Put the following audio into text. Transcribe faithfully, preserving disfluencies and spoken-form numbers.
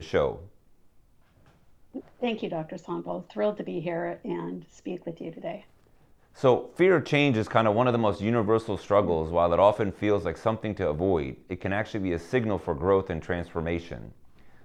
show. Thank you, Doctor Sonbo. Thrilled to be here and speak with you today. So fear of change is kind of one of the most universal struggles. While it often feels like something to avoid, it can actually be a signal for growth and transformation.